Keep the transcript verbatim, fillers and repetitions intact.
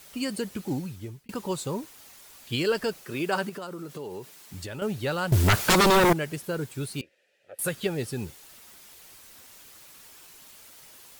జాతీయ జట్టుకు ఎంపిక కోసం కీలక క్రీడాధికారులతో జనం ఎలా నక్కవనాలు నటిస్తారో చూసి అసహ్యం వేసింది.